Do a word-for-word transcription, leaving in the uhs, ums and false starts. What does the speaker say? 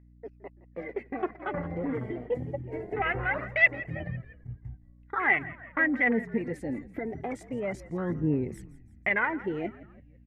Hi, I'm Janice Peterson from S B S World News, and I'm here